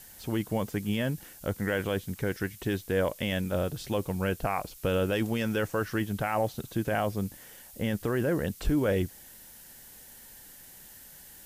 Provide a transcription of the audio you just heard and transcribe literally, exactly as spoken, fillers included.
this week once again. Uh, congratulations to Coach Richard Tisdale and uh, the Slocum Red Tops. But uh, they win their first region title since two thousand three. They were in two A.